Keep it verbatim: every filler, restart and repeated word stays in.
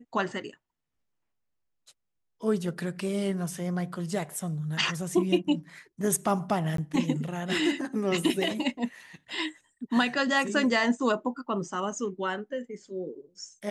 ¿cuál sería? Uy, yo creo que, no sé, Michael Jackson, una cosa así bien despampanante, bien rara, no sé. Michael Jackson Sí, ya en su época cuando usaba sus guantes y sus